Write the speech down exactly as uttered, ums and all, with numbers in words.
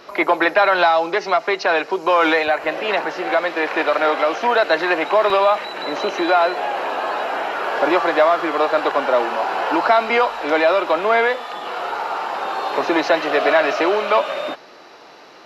Que completaron la undécima fecha del fútbol en la Argentina, específicamente de este torneo de clausura. Talleres de Córdoba, en su ciudad, perdió frente a Banfield por dos tantos contra uno. Lujambio, el goleador con nueve. José Luis Sánchez de penal, el segundo.